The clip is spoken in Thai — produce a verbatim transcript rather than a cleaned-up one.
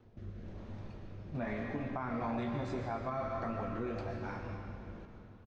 ไหนคุณปางลองลิสต์มาสิครับว่ากังวลเรื่องอะไรบ้าง